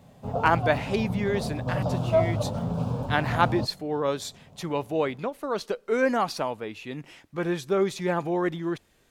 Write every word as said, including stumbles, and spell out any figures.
and behaviors and attitudes and habits for us to avoid. Not for us to earn our salvation, but as those who have already received